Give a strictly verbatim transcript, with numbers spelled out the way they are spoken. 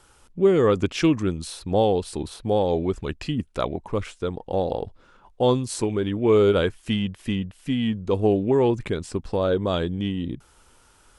Where are the children, small, so small, with my teeth I will crush them all. On so many wood I feed, feed, feed, the whole world can't supply my need.